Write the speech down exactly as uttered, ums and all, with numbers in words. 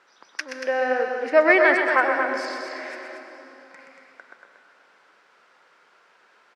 And uh, he's got really nice patterns.